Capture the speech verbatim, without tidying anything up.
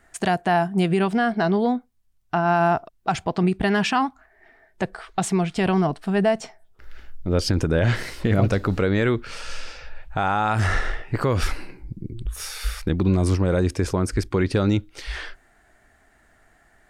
strata nevyrovná na nulu a až potom by prenášal? Tak asi môžete rovno odpovedať. Začnem teda ja. Ja mám takú premiéru. A ako nebudú nás už mať radi v tej slovenskej sporiteľni.